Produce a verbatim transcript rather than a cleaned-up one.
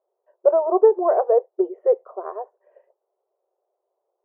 but a little bit more of a basic class.